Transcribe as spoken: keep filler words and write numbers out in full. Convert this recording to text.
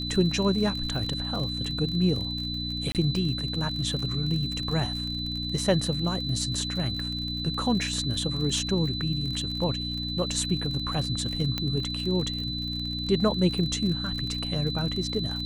to enjoy the appetite of health at a good meal, if indeed the gladness of the relieved breath, the sense of lightness and strength, the consciousness of a restored obedience of body, not to speak of the presence of him who had cured him, did not make him too happy to care about his dinner.